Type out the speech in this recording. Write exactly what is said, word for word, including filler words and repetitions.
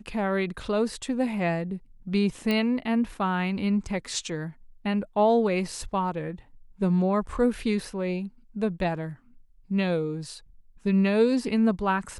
carried close to the head, be thin and fine in texture, and always spotted. The more profusely, the better. Nose. The nose in the black's